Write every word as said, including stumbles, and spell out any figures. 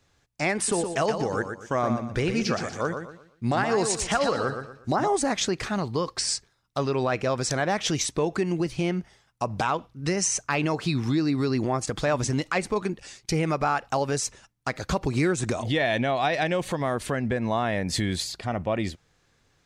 Ansel Elgort from Baby Driver, Miles Teller. Miles actually kind of looks a little like Elvis, and I've actually spoken with him about this. I know he really, really wants to play Elvis, and I've spoken to him about Elvis like a couple years ago. Yeah, no, I, I know from our friend Ben Lyons, who's kind of buddies